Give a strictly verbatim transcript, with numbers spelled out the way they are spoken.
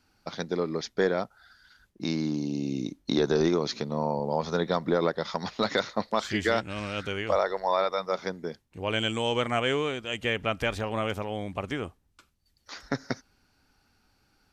la gente lo, lo espera. Y, y ya te digo, es que no vamos a tener que ampliar la caja la caja mágica sí, sí, no, no, ya te digo. Para acomodar a tanta gente. Igual en el nuevo Bernabéu hay que plantearse alguna vez algún partido.